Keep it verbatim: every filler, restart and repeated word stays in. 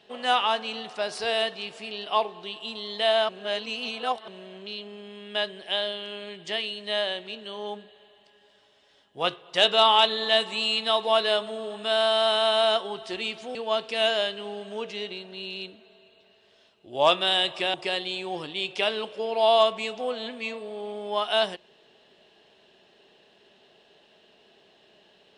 عن الفساد في الأرض إلا قليلا ممن أنجينا منهم واتبع الذين ظلموا ما أترفوا وكانوا مجرمين وما كان ليهلك القرى بظلم وأهل